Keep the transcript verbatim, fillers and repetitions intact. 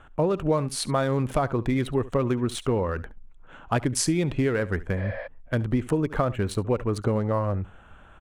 All at once my own faculties were fully restored. I could see and hear everything, and be fully conscious of what was going on.